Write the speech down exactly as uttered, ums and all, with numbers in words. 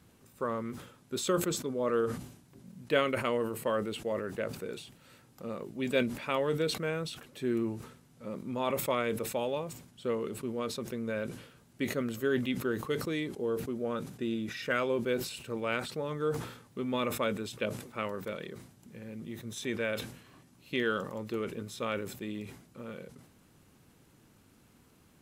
from the surface of the water down to however far this water depth is. Uh, we then power this mask to uh, modify the fall off. So if we want something that becomes very deep very quickly, or if we want the shallow bits to last longer, we modify this depth power value. And you can see that here. I'll do it inside of the uh,